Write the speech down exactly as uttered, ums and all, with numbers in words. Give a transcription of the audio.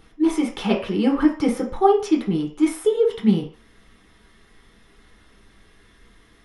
Missus Keckley, you have disappointed me, deceived me.